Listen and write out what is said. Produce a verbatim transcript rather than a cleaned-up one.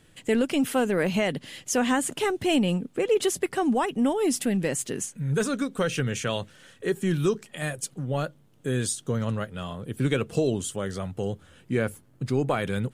They're looking further ahead. So has campaigning really just become white noise to investors? That's a good question, Michelle. If you look at what is going on right now, if you look at the polls, for example, you have Joe Biden